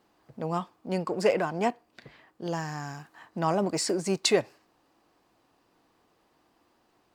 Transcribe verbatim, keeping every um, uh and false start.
đúng không? Nhưng cũng dễ đoán nhất là nó là một cái sự di chuyển.